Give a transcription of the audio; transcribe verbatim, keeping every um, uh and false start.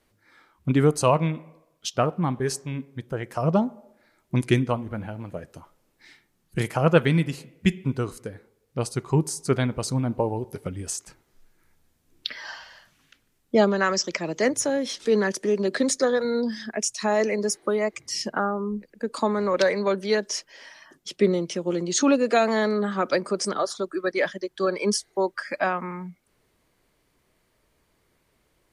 Und ich würde sagen, starten wir am besten mit der Ricarda und gehen dann über den Hermann weiter. Ricarda, wenn ich dich bitten dürfte, dass du kurz zu deiner Person ein paar Worte verlierst. Ja, mein Name ist Ricarda Denzer. Ich bin als bildende Künstlerin als Teil in das Projekt ähm, gekommen oder involviert. Ich bin in Tirol in die Schule gegangen, habe einen kurzen Ausflug über die Architektur in Innsbruck ähm,